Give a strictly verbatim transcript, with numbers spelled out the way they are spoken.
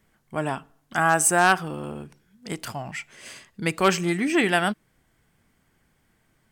Voilà, un hasard euh, étrange. Mais quand je l'ai lu, j'ai eu la même